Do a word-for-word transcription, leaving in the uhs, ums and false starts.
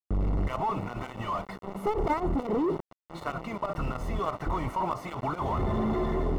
Gabon, andereñoak. Zertan, Thierry? Sarkin bat nazioarteko informazio bulegoan.